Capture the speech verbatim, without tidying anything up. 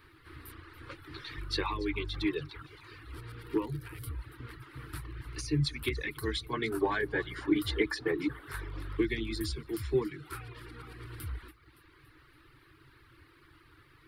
So how are we going to do that? Well, since we get a corresponding y value for each x value, we're going to use a simple for loop.